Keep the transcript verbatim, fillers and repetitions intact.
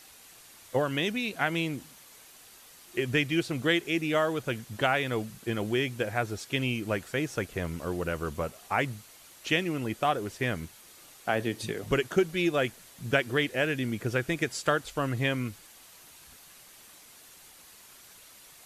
Or maybe, I mean, they do some great A D R with a guy in a in a wig that has a skinny like face like him or whatever. But I genuinely thought it was him. I do too. But it could be like that great editing, because I think it starts from him